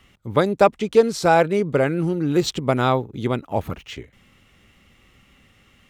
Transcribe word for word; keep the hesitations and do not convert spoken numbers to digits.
وۄنۍ تپچہٕ کٮ۪ن سارنٕے بریٚنڑن ہُنٛد لسٹ بناو یِمَن آفر چھِ۔